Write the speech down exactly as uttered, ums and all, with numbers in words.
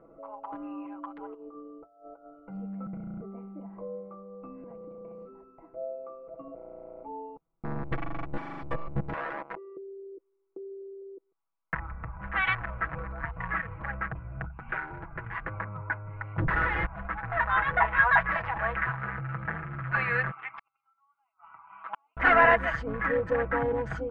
ここにいることにシクレットですら忘れてしまった。変わらず真空状態らしい。